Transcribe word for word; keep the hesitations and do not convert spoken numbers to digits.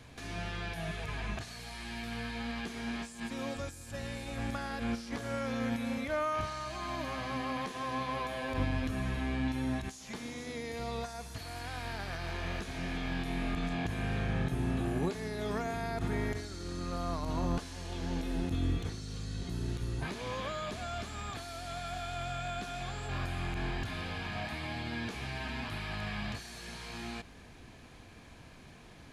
Still the same, my journey on, till I find where I belong.